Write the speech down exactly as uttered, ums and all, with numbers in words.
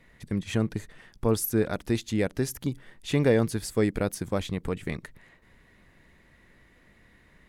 siedemdziesiątych polscy artyści i artystki sięgający w swojej pracy właśnie po dźwięk.